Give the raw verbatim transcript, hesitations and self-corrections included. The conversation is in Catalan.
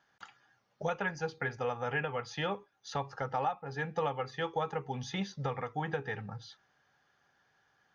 Quatre anys després de la darrera versió, Softcatalà presenta la versió quatre punt sis del recull de termes.